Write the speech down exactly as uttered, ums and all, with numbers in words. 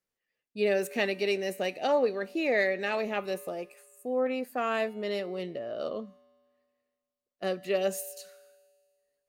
You know, it's kinda getting this like, "Oh, we were here, and now we have this, like, forty-five minute window of just